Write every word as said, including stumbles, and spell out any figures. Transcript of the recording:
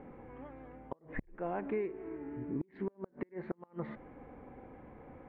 और फिर कहा कि विश्व में तेरे समान